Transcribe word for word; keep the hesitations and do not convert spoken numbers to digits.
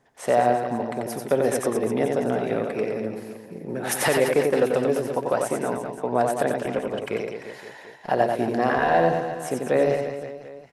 sea como que un súper descubrimiento, ¿no? Yo que me gustaría que te lo tomes un poco así, ¿no? Un poco más tranquilo, porque a la final siempre